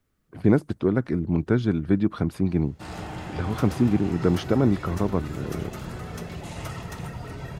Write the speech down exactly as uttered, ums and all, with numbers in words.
في ناس بتقول لك المونتاج الفيديو ب خمسين جنيه. اللي هو خمسين جنيه ده مش تمن الكهرباء ال-